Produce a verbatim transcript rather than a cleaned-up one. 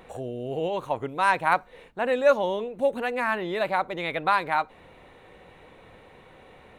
โหขอบคุณมากครับแล้วในเรื่องของพวกพนักงานอย่างนี้แหละครับเป็นยังไงกันบ้างครับ